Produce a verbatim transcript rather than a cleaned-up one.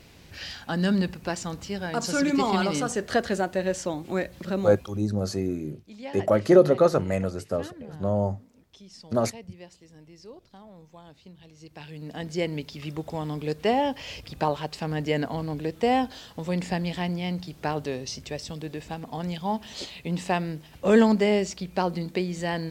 Un homme ne peut pas sentir une Absolument, alors ça c'est très très intéressant, ouais, vraiment. De turismo así, de cualquier otra cosa menos de Estados Unidos, no. Qui sont non. très diverses les uns des autres. Hein. On voit un film réalisé par une indienne, mais qui vit beaucoup en Angleterre, qui parlera de femmes indiennes en Angleterre. On voit une femme iranienne qui parle de situation de deux femmes en Iran. Une femme hollandaise qui parle d'une paysanne